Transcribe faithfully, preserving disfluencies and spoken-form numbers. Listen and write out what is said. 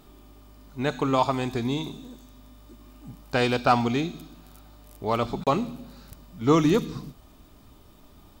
nekkul loo xamante ni tey la tàmbali wala fu kon loolu yëpp